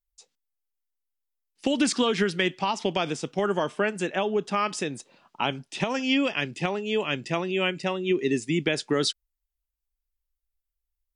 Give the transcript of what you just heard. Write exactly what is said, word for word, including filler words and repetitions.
Full disclosure is made possible by the support of our friends at Elwood Thompson's. I'm telling you, I'm telling you, I'm telling you, I'm telling you, it is the best grocery